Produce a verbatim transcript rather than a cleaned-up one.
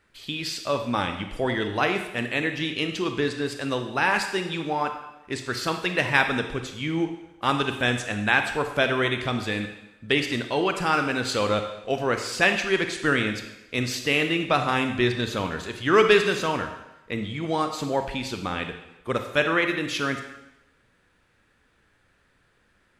Peace of mind. You pour your life and energy into a business, and the last thing you want is for something to happen that puts you on the defense, and that's where Federated comes in. Based in Owatonna, Minnesota, over a century of experience in standing behind business owners. If you're a business owner and you want some more peace of mind, go to Federated Insurance.